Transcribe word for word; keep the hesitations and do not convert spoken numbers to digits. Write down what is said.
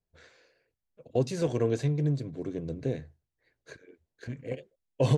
어디서 그런 게 생기는지 모르겠는데 그, 그 애, 어,